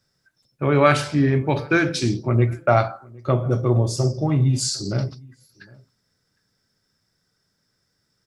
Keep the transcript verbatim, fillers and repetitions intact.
Então, eu acho que é importante conectar o campo da promoção com isso, né?